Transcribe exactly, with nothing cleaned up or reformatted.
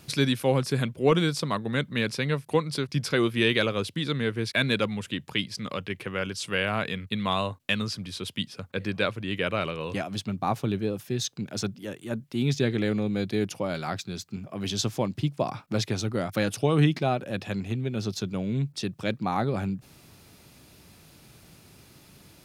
lidt i forhold til, at han bruger det lidt som argument, men jeg tænker, at grunden til, at de tre ud af fire ikke allerede spiser mere fisk, er netop måske prisen, og det kan være lidt sværere end, end meget andet, som de så spiser. At det er derfor, de ikke er der allerede. Ja, og hvis man bare får leveret fisken, altså jeg, jeg, det eneste, jeg kan lave noget med, det tror jeg er laks næsten. Og hvis jeg så får en pikvar, hvad skal jeg så gøre? For jeg tror jo helt klart, at han henvender sig til nogen, til et bredt marked, og han